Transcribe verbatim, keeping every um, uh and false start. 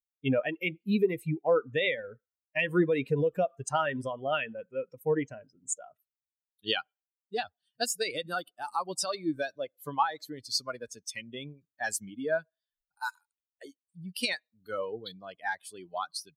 you know, and, and even if you aren't there, everybody can look up the times online, that the, the forty times and stuff. Yeah. Yeah. That's the thing. And like, I will tell you that, like, from my experience as somebody that's attending as media, I, you can't go and like actually watch the